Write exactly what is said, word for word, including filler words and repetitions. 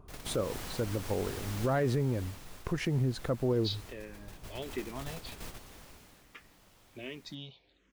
So, said Napoleon, rising and pushing his cup away with... Uh, bounty donate. ninety